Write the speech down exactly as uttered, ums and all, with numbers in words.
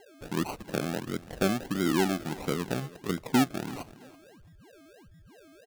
Nicht einmal der kontinuierlichen Server bei Kubo ist.